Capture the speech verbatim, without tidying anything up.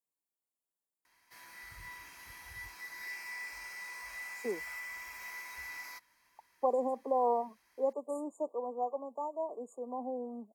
Sí. Por ejemplo, fíjate que hice, como estaba comentando, hicimos un